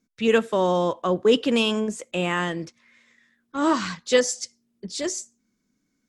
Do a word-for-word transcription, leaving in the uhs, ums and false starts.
beautiful awakenings and oh, just, just